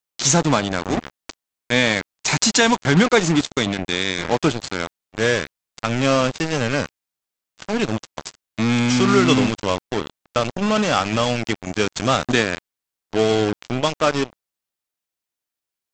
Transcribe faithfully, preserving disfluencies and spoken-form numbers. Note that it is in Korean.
기사도 많이 나고, 네, 자칫 잘못 별명까지 생길 수가 있는데 어떠셨어요? 네, 작년 시즌에는 타율이 너무 좋았어요. 음... 출루율도 너무 좋았고, 일단 홈런이 안 나온 게 문제였지만, 네, 뭐 중반까지